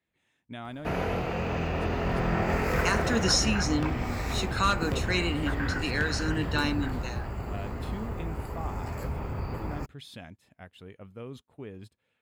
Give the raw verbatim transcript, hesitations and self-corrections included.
Now, I know. After the season, Chicago traded him to the Arizona Diamondbacks. Uh, two in five, forty-nine percent actually, of those quizzed